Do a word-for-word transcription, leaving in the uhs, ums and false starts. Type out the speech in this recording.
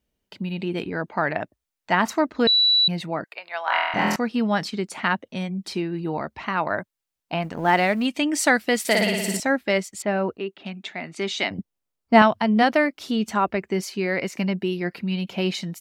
community that you're a part of. That's where Pluto is his work in your life. That's where he wants you to tap into your power and let anything surface that needs to surface so it can transition. Now, another key topic this year is going to be your communications